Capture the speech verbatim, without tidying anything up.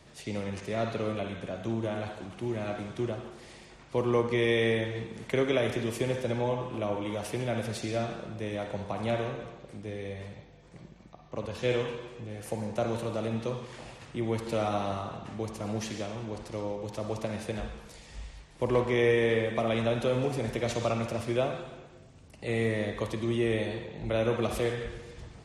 sino en el teatro, en la literatura, en la escultura, en la pintura. Por lo que creo que las instituciones tenemos la obligación y la necesidad de acompañaros, de protegeros, de fomentar vuestro talento y vuestra, vuestra música, ¿no? Vuestro, vuestra puesta en escena. Por lo que para el Ayuntamiento de Murcia, en este caso para nuestra ciudad, eh, constituye un verdadero placer